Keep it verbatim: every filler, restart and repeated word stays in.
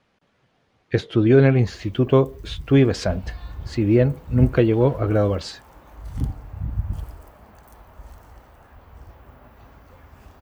Estudió en el Instituto Stuyvesant, si bien nunca llegó a graduarse.